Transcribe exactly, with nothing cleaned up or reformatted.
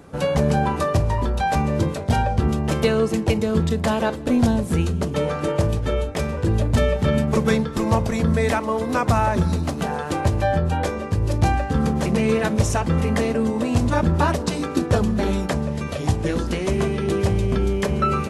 Deus entendeu te dar a primazia. Pro bem, pro mal, primeira mão na Bahia. Primeira missa, primeiro índio, a partido também que Deus deu.